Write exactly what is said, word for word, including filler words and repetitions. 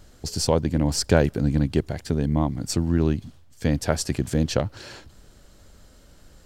decide they're going to escape and they're going to get back to their mum. It's a really fantastic adventure.